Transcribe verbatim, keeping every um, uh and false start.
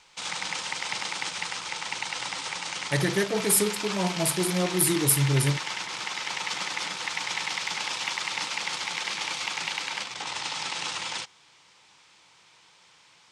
É que até aconteceu, tipo, uma- umas coisas meio abusivas, assim, por exemplo.